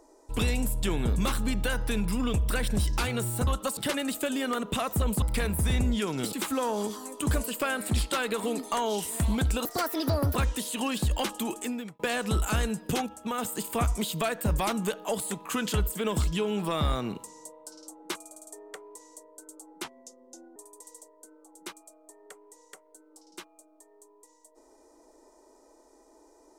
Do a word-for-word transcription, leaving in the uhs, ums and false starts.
bringst, Junge. Mach wie dat den Rule und reich nicht eines. Was kann ihr nicht verlieren, meine Parts haben so keinen Sinn, Junge. Ich die Flow, du kannst dich feiern für die Steigerung auf mittleres Niveau. Frag dich ruhig, ob du in dem Battle einen Punkt machst. Ich frag mich weiter, waren wir auch so cringe, als wir noch jung waren?